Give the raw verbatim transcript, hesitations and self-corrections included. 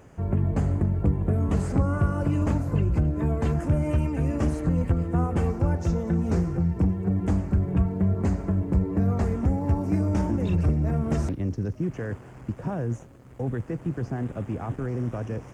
Into the future, because over fifty percent of the operating budget